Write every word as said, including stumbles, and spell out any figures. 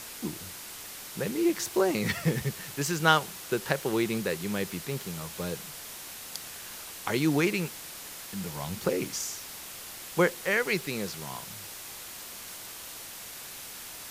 Ooh, let me explain. This is not the type of waiting that you might be thinking of, but are you waiting in the wrong place, where everything is wrong?